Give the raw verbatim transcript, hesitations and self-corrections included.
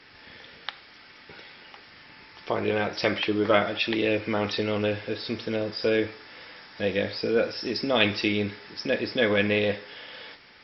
finding out the temperature without actually uh, mounting on a, a something else. So there you go. So that's it's nineteen. It's no, it's nowhere near